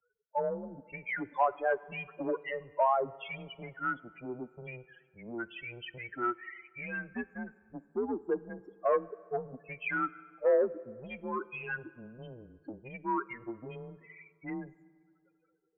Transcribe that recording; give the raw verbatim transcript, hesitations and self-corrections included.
own Teach Your Podcast feed for and by changemakers. If you're listening, you're a changemaker. And this is the solo segment of Own the Teacher called Weaver and Ween. So Weaver and the Ween is